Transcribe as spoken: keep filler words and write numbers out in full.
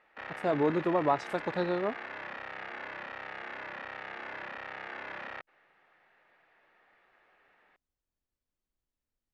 আচ্ছা বন্ধু, তোমার বাসাটা কোথায় যেন?